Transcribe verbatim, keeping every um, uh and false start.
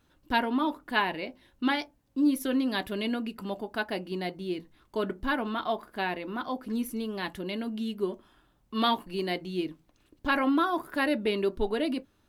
Paro ma ok kare ma nyiso ni ng'ato neno gik moko kaka gin adier, kod paro ma ok kare ma ok nyis ni ng'ato neno gigo ma ok gin adier. Paro ma ok kare bende opogore gi